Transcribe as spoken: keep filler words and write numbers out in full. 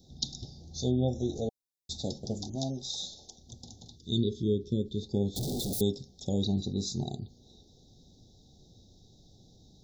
So you have the type whatever you want, and if your character goes too big, carries onto this line.